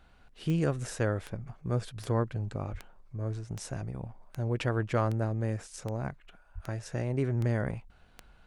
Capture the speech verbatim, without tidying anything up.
He of the seraphim, most absorbed in God, Moses and Samuel, and whichever John thou mayest select, I say, and even Mary,